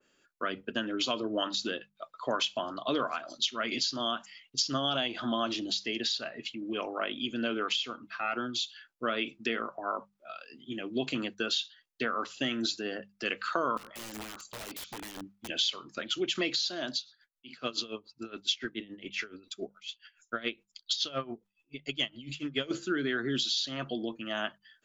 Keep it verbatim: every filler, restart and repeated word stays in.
right? But then there's other ones that correspond to other islands, right? It's not it's not a homogeneous data set, if you will, right? Even though there are certain patterns, right? There are, uh, you know, looking at this, there are things that that occur and there are flights within, you know, certain things, which makes sense because of the distributed nature of the tours, right? So again, you can go through there. Here's a sample looking at